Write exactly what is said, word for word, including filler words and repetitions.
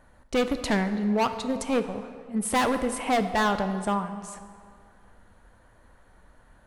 David turned and walked to the table and sat with his head bowed on his arms.